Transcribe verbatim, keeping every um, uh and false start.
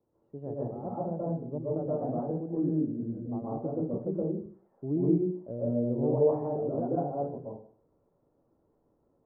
عارف مثلا النظام بتاع معرفة كل المعلومات الدقيقة دي، وهو حاجة لا لا